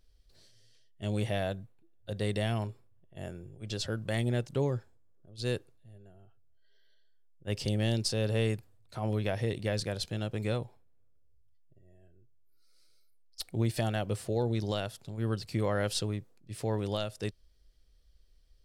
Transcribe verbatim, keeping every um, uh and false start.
And we had a day down, and we just heard banging at the door. That was it. And uh, they came in and said, hey, convoy got hit. You guys got to spin up and go. And we found out before we left, and we were the Q R F, so we before we left, they